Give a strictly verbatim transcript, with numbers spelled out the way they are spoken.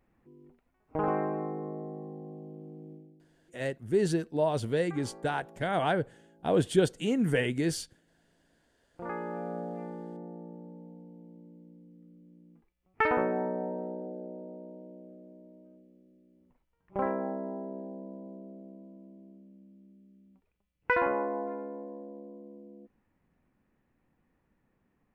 At visit las vegas dot com. I, I was just in Vegas.